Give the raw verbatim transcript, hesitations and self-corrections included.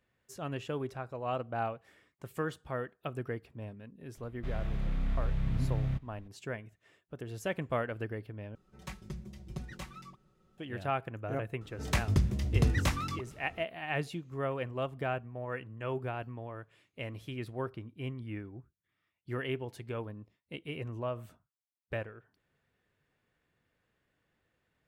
On the show, we talk a lot about the first part of the Great Commandment is love your God with your heart, soul, mind, and strength. But there's a second part of the Great Commandment. What you're yeah. talking about, yep. I think, just now, is is a, a, as you grow and love God more and know God more, and He is working in you, you're able to go and and love better.